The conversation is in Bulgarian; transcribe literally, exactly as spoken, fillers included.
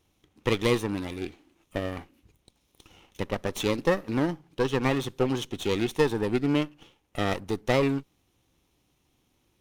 преглеждаме, нали, а, така пациента, но този анализ е пълно за специалиста, за да видим а, детайлно